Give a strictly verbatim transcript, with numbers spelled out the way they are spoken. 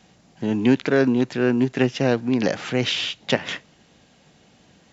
neutral neutral neutral child mean like fresh child